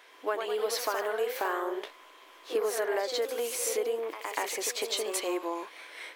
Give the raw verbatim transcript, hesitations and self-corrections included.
When he was finally found, he was allegedly sitting at his kitchen table,